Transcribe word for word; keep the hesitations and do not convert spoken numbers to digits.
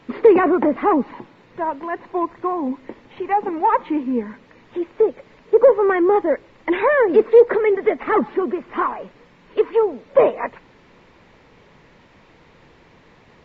Stay out of this house. Doug, let's both go. She doesn't want you here. He's sick. You go for my mother, and hurry. If you come into this house, you'll be sorry. If you dare.